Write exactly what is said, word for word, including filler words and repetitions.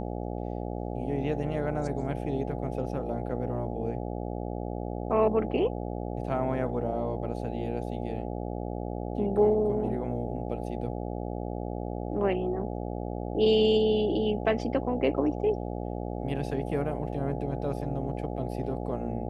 Y yo hoy día tenía ganas de comer fideitos con salsa blanca, pero no pude. ¿Oh, por qué? Estaba muy apurado para salir, así que... Sí, comí como un pancito. Bueno. ¿Y, y pancito con qué comiste? Mira, sabéis que ahora últimamente me he estado haciendo muchos pancitos con